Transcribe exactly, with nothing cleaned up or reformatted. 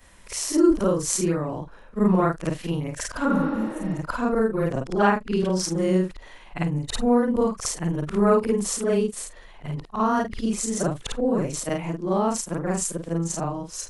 "Sooth, Cyril," remarked the Phoenix, "come from the cupboard where the black beetles lived, and the torn books and the broken slates and odd pieces of toys that had lost the rest of themselves.